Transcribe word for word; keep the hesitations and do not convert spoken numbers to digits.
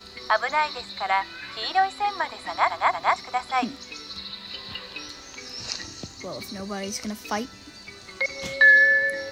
危ないですから黄色い線まで下がってください。Well, if nobody's gonna fight